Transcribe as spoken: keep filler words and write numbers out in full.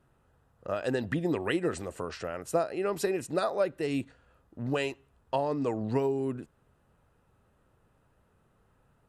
uh, and then beating the Raiders in the first round. It's not, you know what I'm saying? It's not like they went on the road